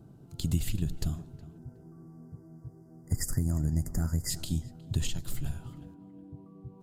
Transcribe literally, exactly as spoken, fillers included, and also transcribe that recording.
qui défie le temps, extrayant le nectar exquis de chaque fleur.